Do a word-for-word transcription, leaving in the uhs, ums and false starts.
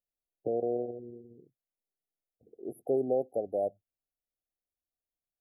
तो इसको ही लॉक कर दो आप।